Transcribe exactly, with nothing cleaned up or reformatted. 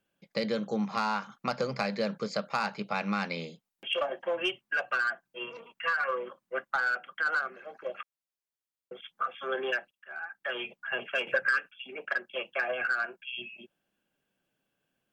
แต่เดือนกุมภามาถึงท้ายเดือนพฤษภาที่ผ่านมานี่ช่วงโควิดระบาดนี่ทางวัดป่าพุทธารามของพวกสวนเนี่ยก็ได้ให้ใช้สถานที่ในการแจกจ่ายอาหารที่